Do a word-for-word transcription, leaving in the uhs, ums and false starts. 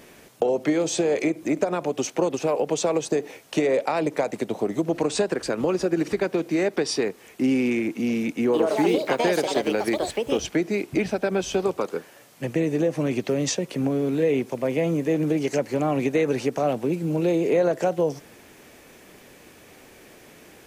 ο οποίος ε, ήταν από τους πρώτους, όπως άλλωστε και άλλοι κάτοικοι του χωριού, που προσέτρεξαν. Μόλις αντιληφθήκατε ότι έπεσε η, η, η οροφή, η κατέρευσε δηλαδή το σπίτι. το σπίτι, ήρθατε αμέσως εδώ, πάτε. Με πήρε τηλέφωνο η γειτόνισσα και μου λέει: η Παπαγιάννη δεν βρήκε κάποιον άλλον, γιατί έβρεχε πάρα πολύ, και μου λέει: έλα κάτω.